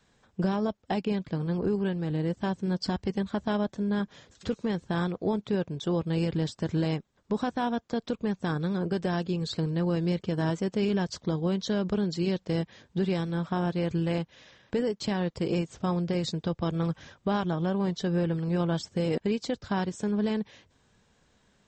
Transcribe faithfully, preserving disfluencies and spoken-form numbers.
Galap agentliginiň öwrenmeleri esasynda çap eden hasabatyna Türkmenistan on dördünji orna ýerleşdirildi. Bu hasabatda Türkmenistanyň gyda giňişligine we Merkezi Aziýada el açyklygy boýunça birinji ýerde durýany habar berildi. Biz Charity AIDS Foundation toparnyň barlyklar boýunça bölüminiň ýolbaşçysy Richard Harrison bilen